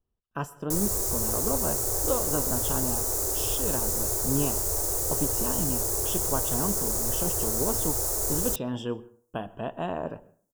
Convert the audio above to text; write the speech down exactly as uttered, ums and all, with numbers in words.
a stronnictwo narodowe do zaznaczania trzy razy nie. Oficjalnie przytłaczającą większością głosów zwyciężył P P R.